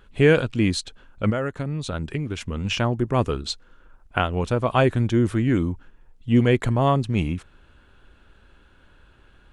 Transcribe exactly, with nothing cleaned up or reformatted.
Here, at least, Americans and Englishmen shall be brothers, and whatever I can do for you, you may command me